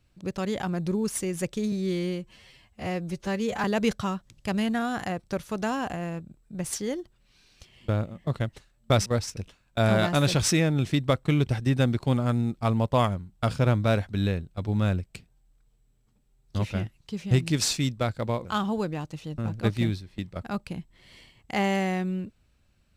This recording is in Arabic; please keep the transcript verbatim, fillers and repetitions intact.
بطريقة مدروسة ذكية بطريقة لبقة كمان بترفضها باسيل؟ أوكي بس برسل آه أنا شخصيا الفيدباك كله تحديدا بيكون عن على المطاعم. آخرها امبارح بالليل أبو مالك. أوكي كيف يعني؟ He gives feedback about آه هو بيعطي feedback. reviews feedback. أوكي